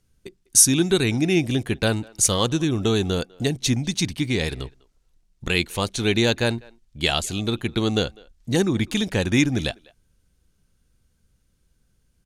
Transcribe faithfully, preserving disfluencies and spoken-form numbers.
Cylinder എങ്ങനെയെങ്കിലും കിട്ടാൻ സാധ്യതയുണ്ടോ എന്ന് ഞാൻ ചിന്തിച്ചിരിക്കുകയായിരുന്നു. ബ്രേക്ക്ഫാസ്റ്റ് റെഡിയാക്കാൻ ഗ്യാസ് സിലിണ്ടർ കിട്ടുമെന്ന് ഞാൻ ഒരിക്കലും കരുതിയിരുന്നില്ല.